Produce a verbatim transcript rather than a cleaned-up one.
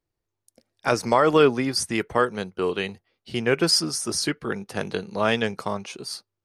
As Marlowe leaves the apartment building, he notices the superintendent lying unconscious.